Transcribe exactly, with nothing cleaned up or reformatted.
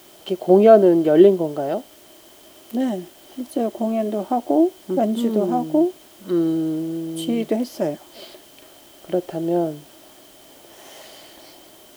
이렇게 공연은 열린 건가요? 네, 실제 공연도 하고 연주도 음. 하고 음. 지휘도 했어요. 그렇다면